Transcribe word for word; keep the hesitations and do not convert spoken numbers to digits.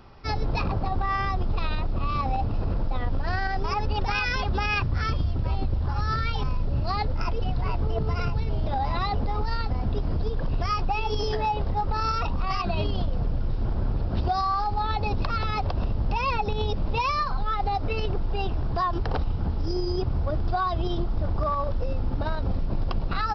Was driving to go in Mommy's